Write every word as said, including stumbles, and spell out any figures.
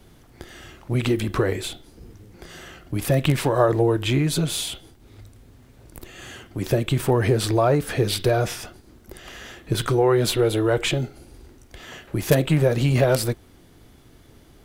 We give you praise. We thank you for our Lord Jesus. We thank you for his life, his death, his glorious resurrection. We thank you that he has the